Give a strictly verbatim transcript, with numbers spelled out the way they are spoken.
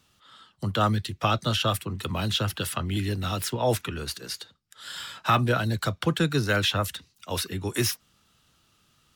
und damit die Partnerschaft und Gemeinschaft der Familie nahezu aufgelöst ist. Haben wir eine kaputte Gesellschaft aus Egoismus